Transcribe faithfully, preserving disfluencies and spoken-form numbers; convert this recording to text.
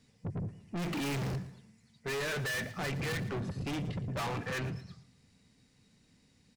It is rare that I get to sit down and